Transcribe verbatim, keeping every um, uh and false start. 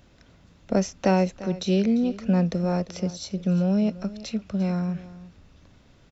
поставь будильник на двадцать седьмое октября